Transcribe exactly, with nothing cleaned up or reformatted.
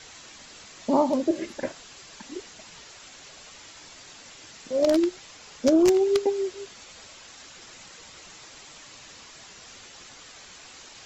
ああ、本当ですか。えー、えー